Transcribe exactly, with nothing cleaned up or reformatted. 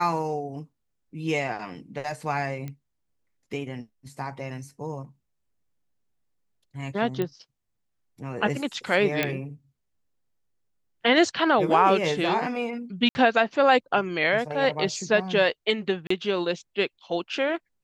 Oh, yeah, that's why they didn't stop that in school. Actually. I just, no, I think it's crazy. Scary. And it's kind of wild really too, I mean, because I feel like America is such an individualistic culture